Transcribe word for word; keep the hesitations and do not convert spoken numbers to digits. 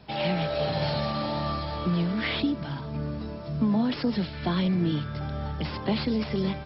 Heritage. New Sheba. Morsels of fine meat, especially selected.